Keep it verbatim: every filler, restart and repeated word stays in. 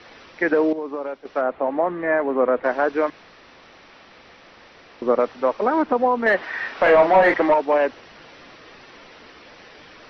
که در وزارت صحت عامه میه، وزارت حج، وزارت داخله و تمام پیام‌هایی که ما باید